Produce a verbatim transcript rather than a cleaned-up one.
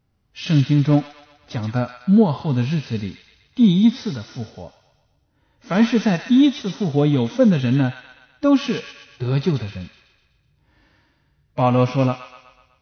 圣经中讲的末后的日子里第一次的复活。凡是在第一次复活有份的人呢，都是得救的人。保罗说了，